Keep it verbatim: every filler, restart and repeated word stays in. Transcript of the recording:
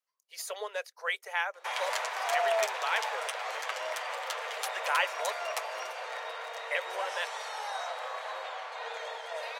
He's someone that's great to have in the club. Everything that I've heard about him, the guys love him. Everyone that